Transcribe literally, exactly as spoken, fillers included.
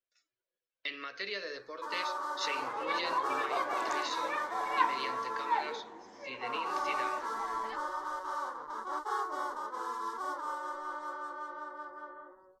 En materia de deportes se incluyen Mike Tyson y mediante cámaras Zinedine Zidane.